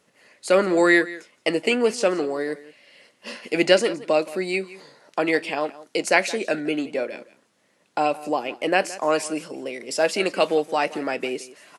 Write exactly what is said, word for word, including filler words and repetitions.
Summon Warrior, and the thing with Summon Warrior, if it doesn't bug for you on your account, it's actually a mini dodo uh, flying, and that's honestly hilarious. I've seen a couple fly through my base.